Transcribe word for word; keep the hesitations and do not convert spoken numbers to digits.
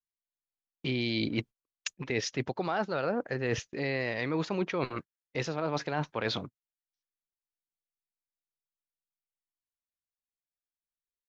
y, y de este, y poco más, la verdad. De este, a mí me gusta mucho esas zonas más que nada por eso.